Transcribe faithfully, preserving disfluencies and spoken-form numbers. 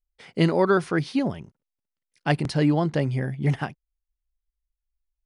in order for healing. I can tell you one thing here, you're not